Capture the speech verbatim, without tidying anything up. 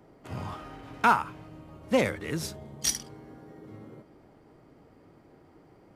Ah, there it is.